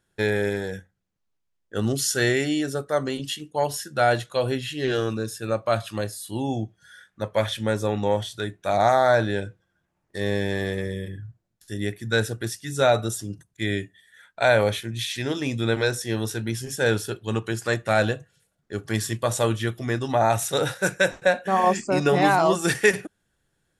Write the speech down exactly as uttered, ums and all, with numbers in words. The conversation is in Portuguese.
Eu não sei exatamente em qual cidade, qual região, né? Se é na parte mais sul, na parte mais ao norte da Itália. É, Teria que dar essa pesquisada, assim, porque. Ah, eu acho um destino lindo, né? Mas assim, eu vou ser bem sincero, se eu- quando eu penso na Itália, eu penso em passar o dia comendo massa e Nossa, não nos real. museus.